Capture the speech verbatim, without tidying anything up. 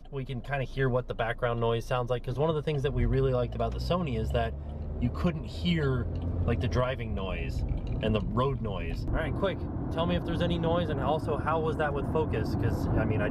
we can kind of hear what the background noise sounds like, because one of the things that we really liked about the Sony is that you couldn't hear like the driving noise and the road noise. All right, quick, tell me if there's any noise, and also how was that with focus? Because I mean, I